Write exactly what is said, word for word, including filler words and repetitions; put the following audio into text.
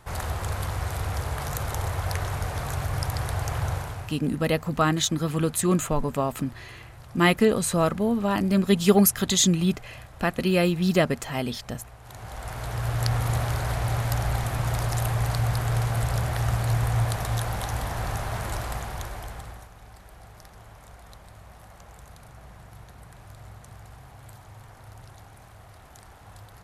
gegenüber der kubanischen Revolution vorgeworfen. Michael Osorbo war an dem regierungskritischen Lied Patria y Vida beteiligt. Das